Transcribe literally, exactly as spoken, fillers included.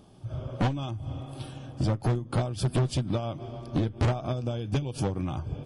Ona za koju kažu sveti oci da je, pra, da je delotvorna,